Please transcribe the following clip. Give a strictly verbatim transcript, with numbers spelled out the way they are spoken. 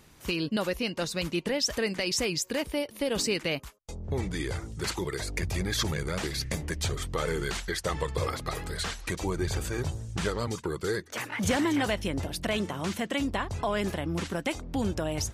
novecientos veintitrés, treinta y seis, trece, cero siete. Un día descubres que tienes humedades en techos, paredes, están por todas partes. ¿Qué puedes hacer? Llama a Murprotec. Llama, llama al novecientos treinta, once treinta o entra en murprotec punto es.